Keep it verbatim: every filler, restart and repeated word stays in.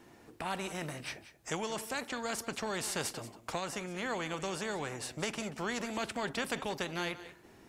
Body image. It will affect your respiratory system, causing narrowing of those airways, making breathing much more difficult at night,